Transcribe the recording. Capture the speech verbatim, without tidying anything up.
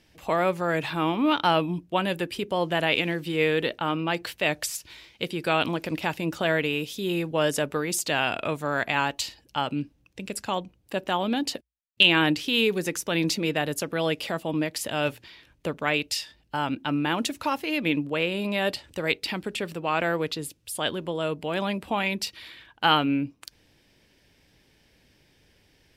Pour over at home. Um, one of the people that I interviewed, um, Mike Fix, if you go out and look on Caffeine Clarity, he was a barista over at, um, I think it's called Fifth Element. And he was explaining to me that it's a really careful mix of the right um, amount of coffee. I mean, weighing it, the right temperature of the water, which is slightly below boiling point. Um